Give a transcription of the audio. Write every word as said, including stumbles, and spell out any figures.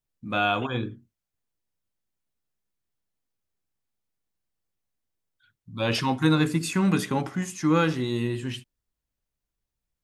Bah ouais, bah je suis en pleine réflexion parce qu'en plus, tu vois, j'ai, je-